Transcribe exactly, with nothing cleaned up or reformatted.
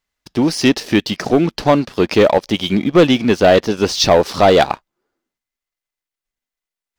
Dusit führt die Krung Thon Brücke auf die gegenüberliegende Seite des Chao Phraya.